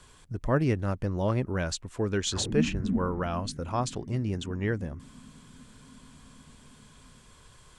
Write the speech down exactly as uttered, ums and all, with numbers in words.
The party had not been long at rest before their suspicions were aroused that hostile Indians were near them.